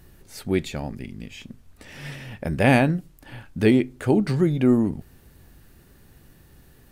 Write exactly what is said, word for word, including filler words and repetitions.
switch on the ignition. And then the code reader